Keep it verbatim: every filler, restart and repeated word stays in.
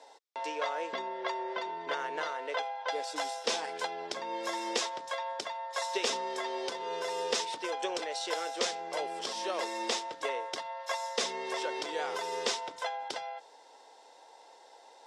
D R E. Nah, nah, nigga. Guess who's back? Still. Still doing that shit, Andre? Oh, for sure. Yeah. Check me out.